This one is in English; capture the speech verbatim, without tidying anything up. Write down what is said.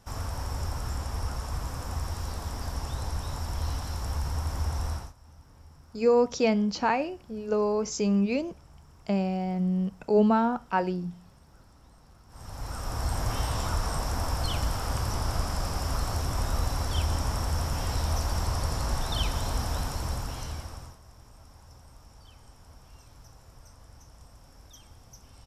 Yeo Kian Chai, Loh Sin Yun, and Omar Ali.